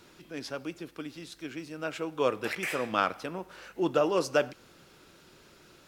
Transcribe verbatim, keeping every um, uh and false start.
События в политической жизни нашего города. Питеру Мартину удалось добиться